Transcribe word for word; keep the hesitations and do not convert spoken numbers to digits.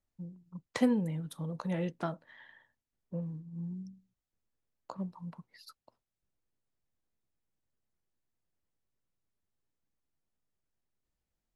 음, 못했네요. 저는 그냥 일단, 음, 그런 방법이 있었고.